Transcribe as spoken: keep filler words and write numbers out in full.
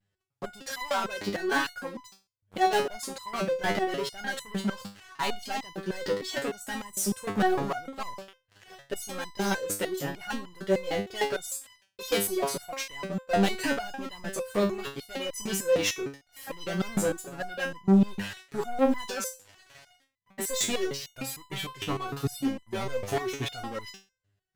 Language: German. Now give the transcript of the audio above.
und die Trauerarbeit, die danach kommt, ja, dann auch so ein Trauerbegleiter, der dich dann natürlich noch eigentlich weiter begleitet. Ich hätte das damals zum Tod meiner Oma gebraucht. Dass jemand da ist, der mich an die Hand nimmt und der mir erklärt, dass ich jetzt nicht auch sofort sterbe. Weil mein Körper hat mir damals auch vorgemacht, ich werde jetzt nicht über die Stunde. Völliger Nonsens. Und wenn du damit nie Berührung hattest, ist es schwierig. Das würde mich wirklich nochmal interessieren. Wir haben ja im Vorgespräch darüber gesprochen.